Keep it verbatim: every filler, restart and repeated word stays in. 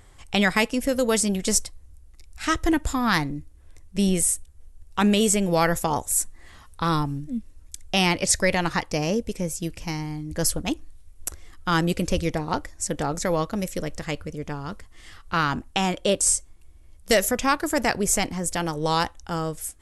and you're hiking through the woods and you just happen upon these amazing waterfalls. Um, mm. And it's great on a hot day because you can go swimming. Um, you can take your dog. So dogs are welcome if you like to hike with your dog. Um, and it's the photographer that we sent has done a lot of